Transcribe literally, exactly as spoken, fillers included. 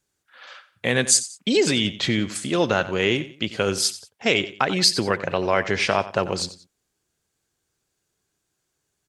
And it's easy to feel that way because, hey, I used to work at a larger shop that was